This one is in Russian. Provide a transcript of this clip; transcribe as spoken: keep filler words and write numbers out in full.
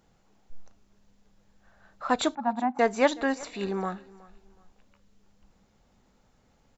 хочу подобрать одежду из фильма